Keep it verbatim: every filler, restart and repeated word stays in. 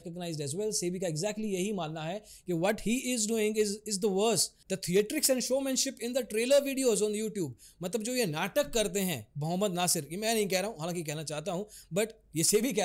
recognized as well. SEBI का exactly यही मानना है कि what he is doing is is the worst. The theatrics and showmanship in the trailer videos on YouTube. मतलब जो ये नाटक करते हैं मोहम्मद नासिर, ये मैं नहीं कह रहा हूँ, हालांकि कहना चाहता हूँ, बट ये सेबी